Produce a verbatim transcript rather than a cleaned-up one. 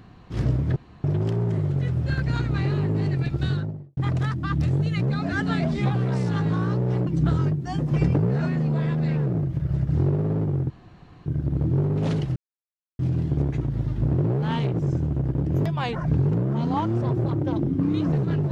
still going in my own head in my mouth. I've seen it coming. I'm like, shut up. Talk. That's getting really laughing. Nice. My, my log's all fucked up.